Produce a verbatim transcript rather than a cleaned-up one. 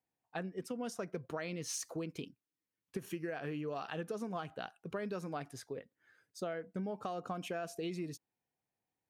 And it's almost like the brain is squinting to figure out who you are. And it doesn't like that. The brain doesn't like to squint. So the more color contrast, the easier to